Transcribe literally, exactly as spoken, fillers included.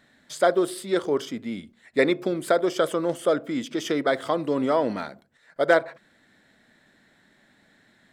صد و سی خورشیدی، یعنی پانصد و شصت و نه سال پیش که شیبک خان دنیا اومد و در